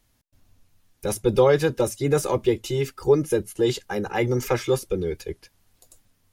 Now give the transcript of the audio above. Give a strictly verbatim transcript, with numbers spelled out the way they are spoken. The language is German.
Das bedeutet, dass jedes Objektiv grundsätzlich einen eigenen Verschluss benötigt.